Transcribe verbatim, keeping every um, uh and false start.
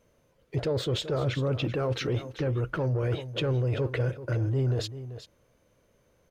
It also stars Roger Daltrey, Deborah Conway, John Lee Hooker and Nina.